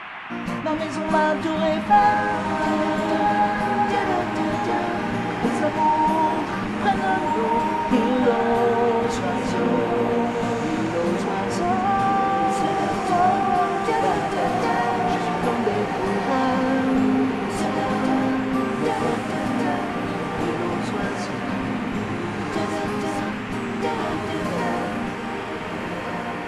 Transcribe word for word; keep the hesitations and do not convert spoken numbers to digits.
La maison, la tour Eiffel, les amours prennent un nom, et l'autre oiseau, et l'autre oiseau, c'est le temps, je suis tombé pour un, c'est le temps, et l'autre oiseau.